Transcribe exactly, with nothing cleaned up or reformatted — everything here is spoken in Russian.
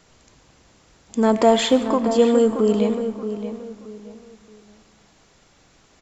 Надо ошибку, где мы были.